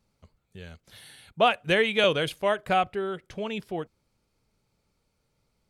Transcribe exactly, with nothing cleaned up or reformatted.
Yeah. But there you go. There's Fartcopter twenty fourteen.